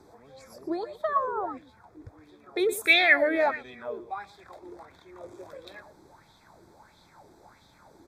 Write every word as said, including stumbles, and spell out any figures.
Squeeze them. Be scared. Hurry up.